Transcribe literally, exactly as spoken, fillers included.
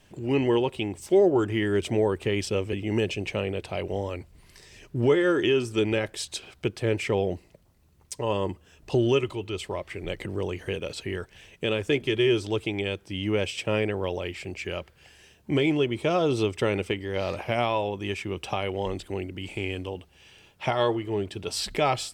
When we're looking forward here, it's more a case of, you mentioned China, Taiwan. Where is the next potential um, political disruption that could really hit us here? And I think it is looking at the U S China relationship, mainly because of trying to figure out how the issue of Taiwan is going to be handled. How are we going to discuss